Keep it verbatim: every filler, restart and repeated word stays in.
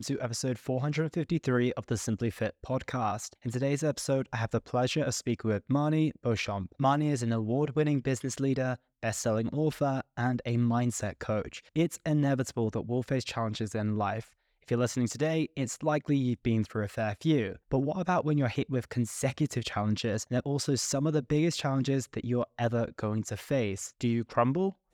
to episode four hundred fifty-three of the Simply Fit podcast. In today's episode, I have the pleasure of speaking with Marnie Beauchamp. Marnie is an award-winning business leader, best-selling author, and a mindset coach. It's inevitable that we'll face challenges in life. If you're listening today, it's likely you've been through a fair few. But what about when you're hit with consecutive challenges? And they're also some of the biggest challenges that you're ever going to face. Do you crumble?